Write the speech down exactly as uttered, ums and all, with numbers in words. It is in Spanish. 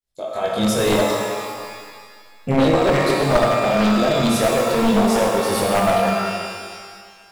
cada quince días. Un método que es como para iniciar o terminar esa posición a mano.